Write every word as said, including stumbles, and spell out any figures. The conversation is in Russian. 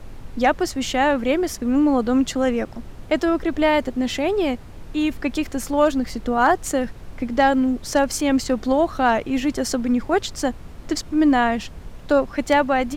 я посвящаю время своему молодому человеку. Это укрепляет отношения, и в каких-то сложных ситуациях, когда ну совсем все плохо и жить особо не хочется, ты вспоминаешь, что хотя бы один